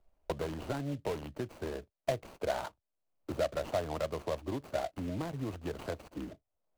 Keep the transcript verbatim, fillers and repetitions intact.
Podejrzani politycy ekstra. Zapraszają Radosław Gruca i Mariusz Gierszewski.